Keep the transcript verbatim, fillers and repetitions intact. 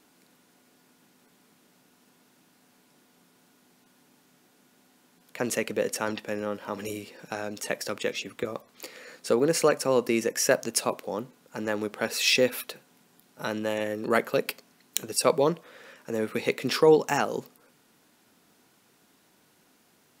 Can take a bit of time depending on how many um, text objects you've got. So we're going to select all of these except the top one, and then we press Shift and then right click at the top one, and then if we hit Control L,